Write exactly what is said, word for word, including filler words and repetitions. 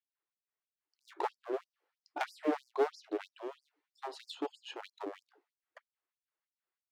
Du Corbeau, affluent gauche de la Douze, prend sa source sur la commune.